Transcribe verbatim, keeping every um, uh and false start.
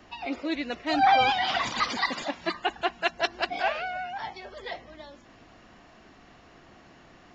Including the pencil.